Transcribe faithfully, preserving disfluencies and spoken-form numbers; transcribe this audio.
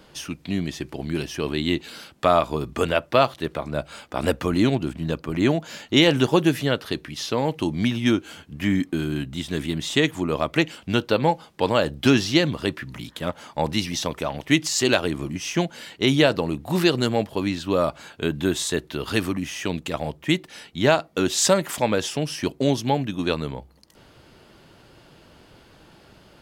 soutenu, mais c'est pour mieux la surveiller, par Bonaparte et par, Na- par Napoléon, devenu Napoléon, et elle redevient très puissante au milieu du euh, dix-neuvième siècle, vous le rappelez, notamment pendant la Deuxième République. Hein. En dix-huit cent quarante-huit, c'est la Révolution, et il y a dans le gouvernement provisoire euh, de cette Révolution de quarante-huit, il y a euh, cinq francs-maçons sur onze membres du gouvernement.